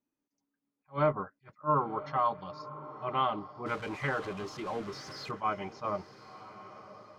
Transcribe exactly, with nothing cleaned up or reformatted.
However, if Ur were childless, Onan would have inherited as the oldest surviving son.